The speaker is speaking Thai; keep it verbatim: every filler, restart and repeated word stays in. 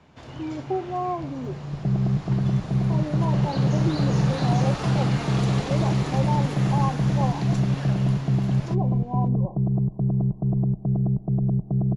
ดีพูดง่ายดิพายุมาตอนนี้ก็ดีอยู่ใช่ไหมแล้วถ้าแบบไม่แบบไม่ได้บ้านก่อนก็เหมือนทำงานอยู่